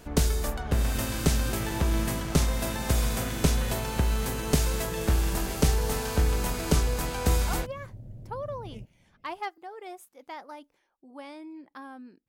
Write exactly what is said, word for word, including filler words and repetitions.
Oh yeah, totally. I have noticed that like when um